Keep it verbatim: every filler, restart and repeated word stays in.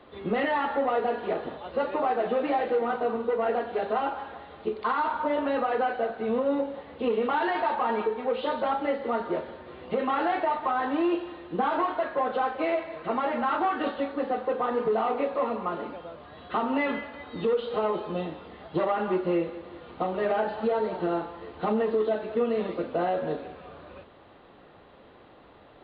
मैंने आपको वायदा किया था, सबको वायदा, जो भी आए थे वहां तक उनको वायदा किया था कि आपको मैं वायदा करती हूं कि हिमालय का पानी, क्योंकि वो शब्द आपने इस्तेमाल किया था, हिमालय का पानी नागौर तक पहुंचा के हमारे नागौर डिस्ट्रिक्ट में सबको पानी पिलाओगे तो हम मानेंगे। हमने जोश था उसमें, जवान भी थे, हमने राज किया नहीं था, हमने सोचा कि क्यों नहीं हो सकता है।